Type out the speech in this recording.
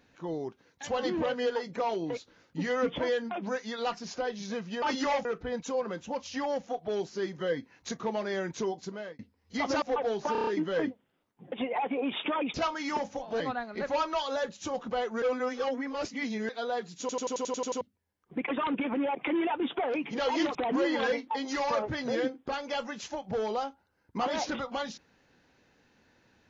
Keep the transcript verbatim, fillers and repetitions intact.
record. twenty Premier League goals. European latter stages of your, your European tournaments. What's your football C V to come on here and talk to me? You tell football C V. Tell me your football. If I'm not allowed to talk about real, oh, we must be allowed to talk. talk, talk, talk, talk. Because I'm giving you. Can you let me speak? You know, you really, in your opinion, bang average footballer managed to manage.